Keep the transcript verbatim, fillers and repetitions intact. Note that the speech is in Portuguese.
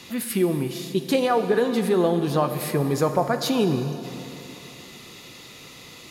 Nove filmes. E quem é o grande vilão dos nove filmes? É o Palpatine.